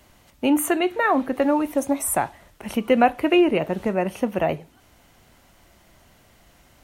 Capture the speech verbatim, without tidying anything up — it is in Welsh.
Ni'n symud mewn gyda nhw wythnos nesaf, felly dyma'r cyfeiriad ar gyfer y llyfrau.